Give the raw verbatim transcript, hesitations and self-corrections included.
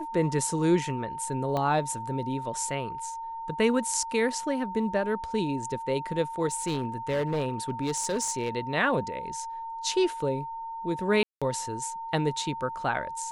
have been disillusionments in the lives of the medieval saints, but they would scarcely have been better pleased if they could have foreseen that their names would be associated nowadays, chiefly with race horses and the cheaper clarets.